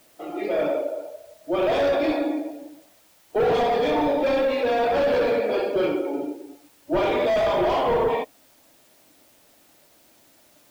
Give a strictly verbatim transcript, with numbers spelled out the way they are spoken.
ولكن أخبرك إلى أجل أجلته وإلى وقت